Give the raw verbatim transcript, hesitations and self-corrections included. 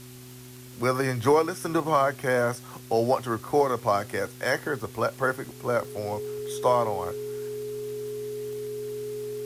Whether you enjoy listening to podcasts or want to record a podcast, Anchor is a perfect platform to start on.